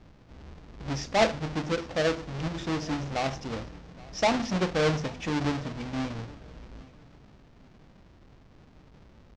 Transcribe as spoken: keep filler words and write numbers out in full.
Despite repeated calls to do so since last year, some Singaporeans have chosen to remain.